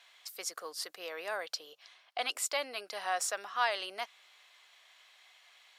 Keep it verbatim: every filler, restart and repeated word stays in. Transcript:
physical superiority and extending to her some highly necessary